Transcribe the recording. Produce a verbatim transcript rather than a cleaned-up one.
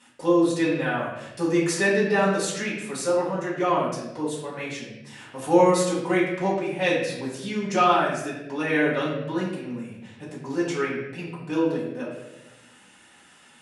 Closed in now, till they extended down the street for several hundred yards in close formation, a forest of great pulpy heads with huge eyes that glared unblinkingly at the glittering pink building that